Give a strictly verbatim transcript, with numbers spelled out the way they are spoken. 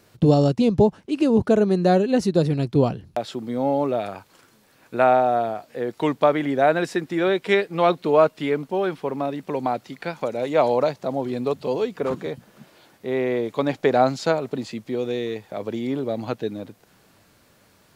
actuado a tiempo y que busca remendar la situación actual. Asumió la, la eh, culpabilidad en el sentido de que no actuó a tiempo en forma diplomática, ¿verdad? Y ahora estamos viendo todo y creo que eh, con esperanza al principio de abril vamos a tener